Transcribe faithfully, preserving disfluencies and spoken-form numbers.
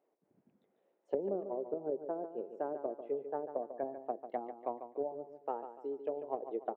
請問我想去沙田沙角村沙角街佛教覺光法師中學，要搭